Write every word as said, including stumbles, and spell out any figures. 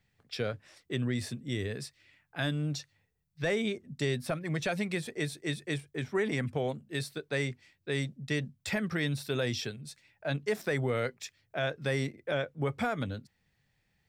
in recent years. And they did something which I think is is is is, is really important, is that they they did temporary installations, and if they worked, uh, they uh, were permanent.